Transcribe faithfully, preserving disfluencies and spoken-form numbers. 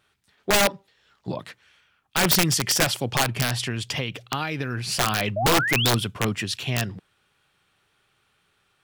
Well, look, I've seen successful podcasters take either side. Both of those approaches can